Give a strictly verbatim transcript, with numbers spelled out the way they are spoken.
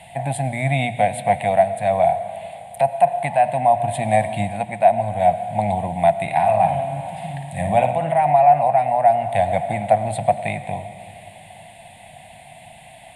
itu sendiri sebagai orang Jawa. Tetap kita tuh mau bersinergi, tetap kita menghormati alam. Ya, walaupun ramalan orang-orang dianggap pintar itu seperti itu.